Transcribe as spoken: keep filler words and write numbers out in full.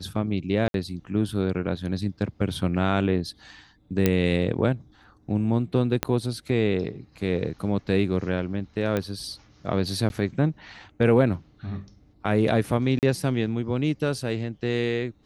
familiares, incluso de relaciones interpersonales, de, bueno, un montón de cosas que, que, como te digo, realmente a veces, a veces se afectan, pero bueno, Ajá. hay, hay familias también muy bonitas, hay gente